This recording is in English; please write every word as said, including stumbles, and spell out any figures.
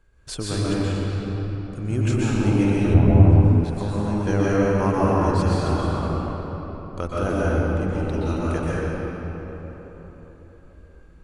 Surrender. The mutual being is only very moderately set, but then people do not get it.